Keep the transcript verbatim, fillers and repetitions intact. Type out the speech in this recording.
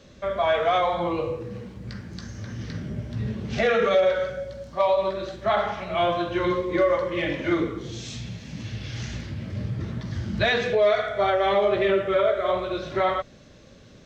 By Raoul Hilbert, called The Destruction of the Jew European Jews. This work by Raoul Hilbert on the destruction